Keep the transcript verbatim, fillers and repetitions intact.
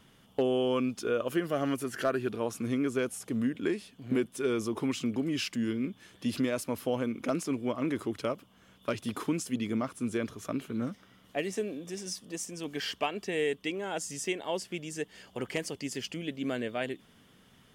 Und äh, auf jeden Fall haben wir uns jetzt gerade hier draußen hingesetzt, gemütlich, mhm. mit äh, so komischen Gummistühlen, die ich mir erstmal vorhin ganz in Ruhe angeguckt habe, weil ich die Kunst, wie die gemacht sind, sehr interessant finde. Also die sind, das, ist, das sind so gespannte Dinger, also die sehen aus wie diese, oh, du kennst doch diese Stühle, die mal eine Weile